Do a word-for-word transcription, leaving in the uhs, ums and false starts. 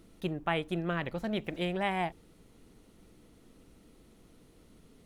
กินไปกินมาเดี๋ยวก็สนิทกันเองแหละ